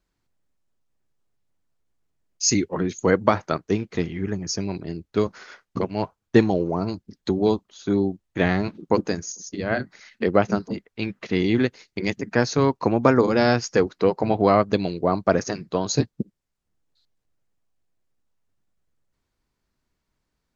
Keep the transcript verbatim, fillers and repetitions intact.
Sí, hoy fue bastante increíble en ese momento como Demo One tuvo su gran potencial, es bastante increíble. En este caso, ¿cómo valoras? ¿Te gustó cómo jugaba Demo One para ese entonces?